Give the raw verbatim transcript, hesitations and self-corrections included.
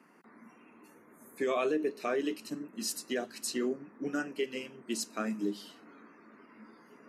Für alle Beteiligten ist die Aktion unangenehm bis peinlich.